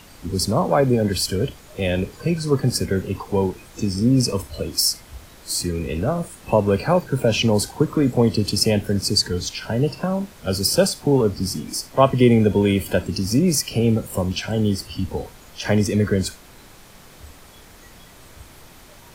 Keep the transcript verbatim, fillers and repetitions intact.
It was not widely understood, and pigs were considered a, quote, disease of place. Soon enough, public health professionals quickly pointed to San Francisco's Chinatown as a cesspool of disease, propagating the belief that the disease came from Chinese people. Chinese immigrants